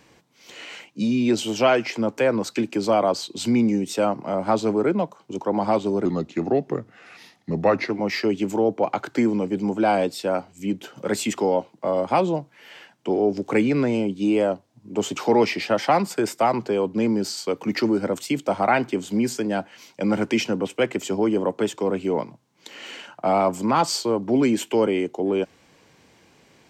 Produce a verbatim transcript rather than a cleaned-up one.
І зважаючи на те, наскільки зараз змінюється газовий ринок, зокрема газовий ринок Європи, ми бачимо, що Європа активно відмовляється від російського газу, то в Україні є досить хороші шанси стати одним із ключових гравців та гарантів зміцнення енергетичної безпеки всього європейського регіону. В нас були історії, коли